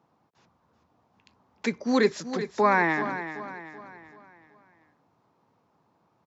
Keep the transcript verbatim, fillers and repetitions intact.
ты курица тупая